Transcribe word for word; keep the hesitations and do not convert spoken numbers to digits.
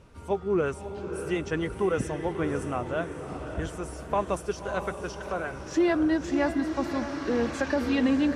W ogóle zdjęcia, niektóre są w ogóle nieznane. Wiesz, to jest fantastyczny efekt też kwarem. Przyjemny, przyjazny sposób yy, przekazuje największy